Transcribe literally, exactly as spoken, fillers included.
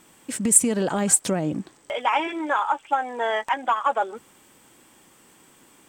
كيف بيصير الايس ترين؟ العين اصلا عندها عضل